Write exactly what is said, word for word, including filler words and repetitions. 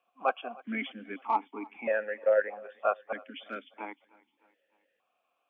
much information as they possibly can regarding the suspect or suspect.